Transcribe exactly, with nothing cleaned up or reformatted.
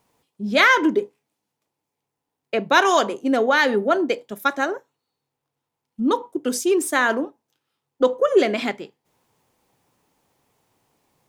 yahdude e barooɗe ina waawi wonde to fatal nokku to Siin Saalum ɗo kulle nehete.